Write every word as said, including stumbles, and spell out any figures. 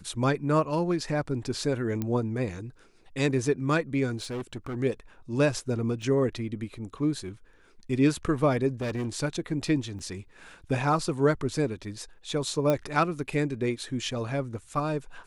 might not always happen to center in one man, and as it might be unsafe to permit less than a majority to be conclusive, it is provided that in such a contingency the House of Representatives shall select out of the candidates who shall have the five